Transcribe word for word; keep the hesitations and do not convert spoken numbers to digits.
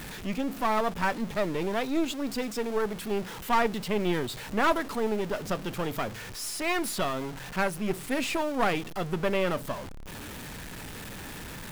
you can file a patent pending, and that usually takes anywhere between five to ten years. Now they're claiming it's up to twenty-five. Samsung has the official right of the banana phone.